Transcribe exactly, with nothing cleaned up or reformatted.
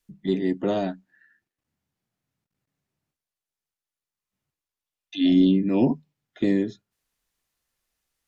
Eh, para, sí, ¿no? ¿Qué es?